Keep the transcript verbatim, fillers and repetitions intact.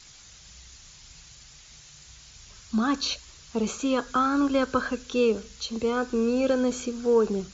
матч россия англия по хоккею чемпионат мира на сегодня